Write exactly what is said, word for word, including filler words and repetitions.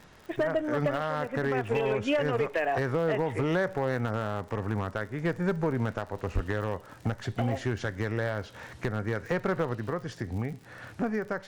Ακριβώς. Εδώ, εδώ εγώ βλέπω ένα προβληματάκι, γιατί δεν μπορεί μετά από τόσο καιρό να ξυπνήσει ε. ο εισαγγελέας και να δια... έπρεπε από την πρώτη στιγμή να διατάξει